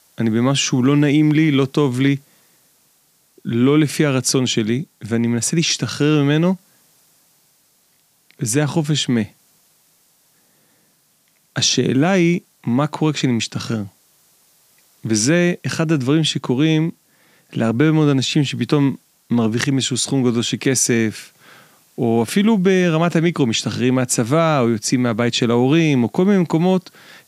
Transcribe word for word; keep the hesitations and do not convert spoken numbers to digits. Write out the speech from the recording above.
אני במשהו לא נעים לי, לא טוב לי, לא לפי הרצון שלי, ואני מנסה להשתחרר ממנו, וזה החופש מה. השאלה היא, מה קורה כשאני משתחרר? וזה אחד הדברים שקורים להרבה מאוד אנשים שפתאום מרוויחים איזשהו סכום גדול של כסף, או אפילו ברמת המיקרו, משתחררים מהצבא, או יוצאים מהבית של ההורים, או כל מיני מקומות,